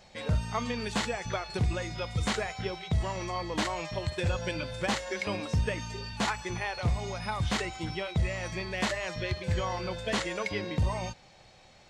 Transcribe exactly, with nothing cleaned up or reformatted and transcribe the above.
I'm in the shack, about to blaze up a sack. Yeah, we grown all alone, posted up in the back, there's no mistake. I can have the whole house shaking, young jazz in that ass, baby, y'all no faking, don't get me wrong.